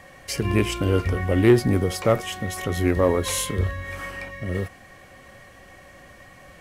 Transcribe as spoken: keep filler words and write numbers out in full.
Сердечная эта болезнь, недостаточность развивалась